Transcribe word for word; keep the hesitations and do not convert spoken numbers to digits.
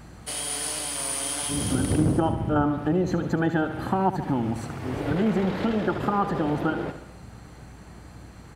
We've got um, an instrument to measure particles, and these include the particles that